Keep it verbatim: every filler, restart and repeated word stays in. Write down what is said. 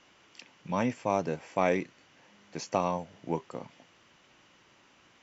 my father fired the star worker